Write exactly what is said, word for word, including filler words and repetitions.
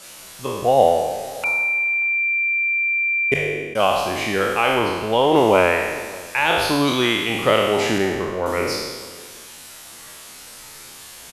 The ball. Playoffs this year, I was blown away. Absolutely incredible shooting performance.